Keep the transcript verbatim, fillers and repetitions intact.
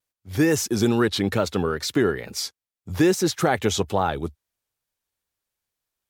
This is enriching customer experience. This is Tractor Supply with